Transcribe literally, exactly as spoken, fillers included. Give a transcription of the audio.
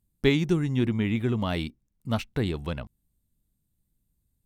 പെയ്തൊഴിഞ്ഞൊരു മിഴികളുമായി നഷ്ടയൗവ്വനം